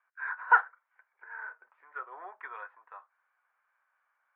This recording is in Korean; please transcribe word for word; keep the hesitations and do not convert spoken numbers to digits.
진짜 너무 웃기더라 진짜.